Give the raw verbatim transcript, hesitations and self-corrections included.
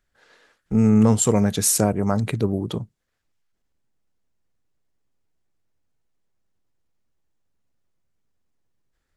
Mm, non solo necessario, ma anche dovuto.